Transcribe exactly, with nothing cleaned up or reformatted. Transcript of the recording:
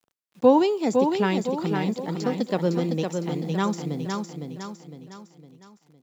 Boeing has declined to comment until the government makes an announcement.